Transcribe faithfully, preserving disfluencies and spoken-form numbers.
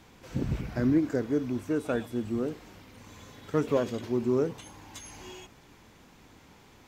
hammering करके दूसरे side से जो है थ्रस्ट वाशर को जो है